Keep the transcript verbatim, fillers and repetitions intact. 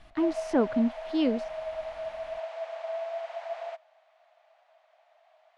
I'm so confused.